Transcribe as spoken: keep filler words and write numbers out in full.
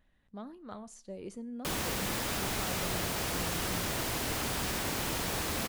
My master is in nothing.